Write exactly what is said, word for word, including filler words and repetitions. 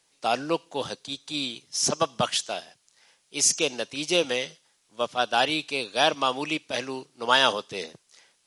ताल्लुक़ को हकीकी सबब बख्शता है। इसके नतीजे में वफादारी के गैर मामूली पहलू नुमायां होते हैं।